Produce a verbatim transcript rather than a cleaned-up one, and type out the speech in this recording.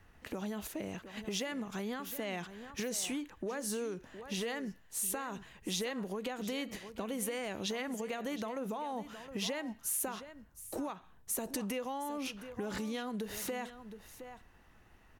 Le rien faire. J'aime rien faire. Je suis oiseux. J'aime ça. J'aime regarder dans les airs. J'aime regarder dans le vent. J'aime ça. Quoi ? Ça te dérange, le rien de faire ?